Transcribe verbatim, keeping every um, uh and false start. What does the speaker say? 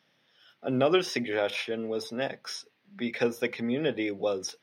Another suggestion was Nick's, because the community was